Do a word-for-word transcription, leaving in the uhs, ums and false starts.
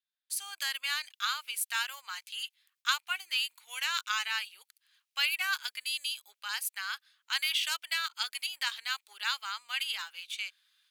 દિવસો દરમિયાન આ વિસ્તારોમાંથી આપણને ઘોડા આરાયુક્ત પૈડા અગ્નિની ઉપાસના અને શબના અગ્નિદાહના પુરાવા મળી આવે છે.